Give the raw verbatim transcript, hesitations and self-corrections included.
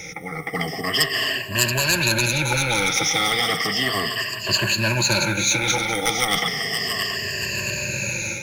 pour, pour l'encourager. Mais moi-même, j'avais dit, bon, euh, ça sert à rien d'applaudir, euh, parce que finalement, c'est, c'est les gens vont revoir après.